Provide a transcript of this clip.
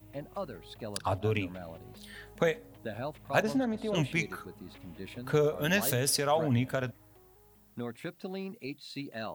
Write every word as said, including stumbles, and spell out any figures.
a dori. Păi, haideți să ne amintim un pic că în Efes erau unii care